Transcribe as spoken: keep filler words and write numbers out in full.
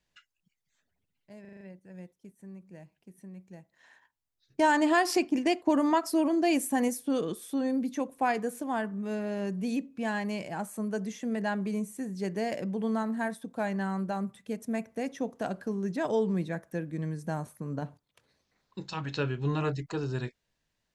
Evet, evet, kesinlikle, kesinlikle. Yani her şekilde korunmak zorundayız. Hani su, suyun birçok faydası var e, deyip yani aslında düşünmeden bilinçsizce de bulunan her su kaynağından tüketmek de çok da akıllıca olmayacaktır günümüzde aslında. Tabii tabii bunlara dikkat ederek